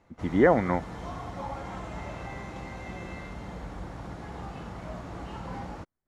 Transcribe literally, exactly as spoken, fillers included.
¿Iría o no?